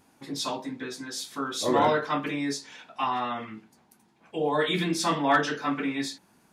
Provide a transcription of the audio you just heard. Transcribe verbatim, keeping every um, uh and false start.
consulting business for smaller okay. companies um, or even some larger companies.